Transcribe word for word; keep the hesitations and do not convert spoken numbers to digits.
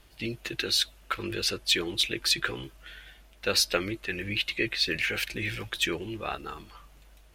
diente das Konversationslexikon, das damit eine wichtige gesellschaftliche Funktion wahrnahm.